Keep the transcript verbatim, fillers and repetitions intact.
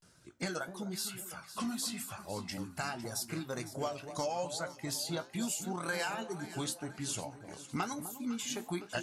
E allora come si fa? Come si fa oggi in Italia a scrivere qualcosa che sia più surreale di questo episodio? Ma non finisce qui.